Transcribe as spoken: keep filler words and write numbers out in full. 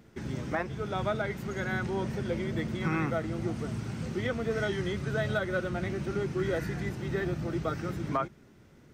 मैंने जो लावा लाइट्स वगैरह हैं वो अक्सर लगी हुई देखी हैं मैंने गाड़ियों के ऊपर, तो ये मुझे ज़रा यूनिक डिज़ाइन लग रहा था। मैंने कहा चलो कोई ऐसी चीज़ की जाए जो थोड़ी बाकियों से